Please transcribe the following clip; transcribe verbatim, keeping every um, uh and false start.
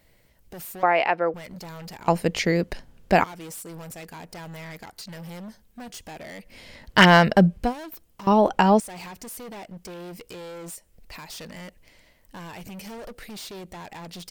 before I ever went down to Alpha Troop. But obviously, once I got down there, I got to know him much better. Um, above all else, I have to say that Dave is passionate. Uh, I think he'll appreciate that adjective